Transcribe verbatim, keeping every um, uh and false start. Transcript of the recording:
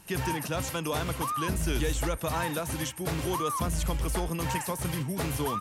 Gib dir den Klatsch, wenn du einmal kurz blinzelst. Ja, ich rappe ein, lasse die Spuren roh. Du hast zwanzig Kompressoren und klingst trotzdem wie ein Hurensohn.